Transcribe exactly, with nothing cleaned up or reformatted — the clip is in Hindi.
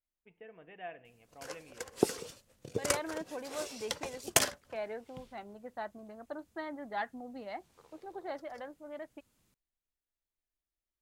पिक्चर मजेदार नहीं है, प्रॉब्लम ये है। पर यार मैंने थोड़ी बहुत देखी है, जैसे कह रहे हो कि वो फैमिली के साथ नहीं देंगे, पर उसमें जो जाट मूवी है उसमें कुछ ऐसे अडल्ट वगैरह